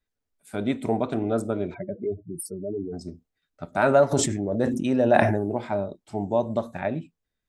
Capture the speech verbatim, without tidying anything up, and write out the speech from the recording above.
فدي الترومبات المناسبه للحاجات ايه للاستخدام المنزلي. طب تعالى بقى نخش في المعدات التقيله. لا احنا بنروح على ترومبات ضغط عالي.